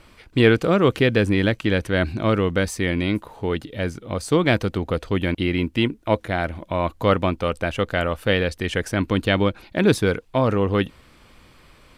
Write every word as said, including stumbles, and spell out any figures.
Mielőtt arról kérdeznélek, illetve arról beszélnénk, hogy ez a szolgáltatókat hogyan érinti, akár a karbantartás, akár a fejlesztések szempontjából, először arról, hogy